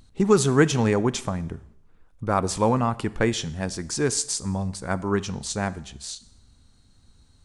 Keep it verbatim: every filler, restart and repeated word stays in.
He was originally a witch-finder, about as low an occupation as exists amongst Aboriginal savages.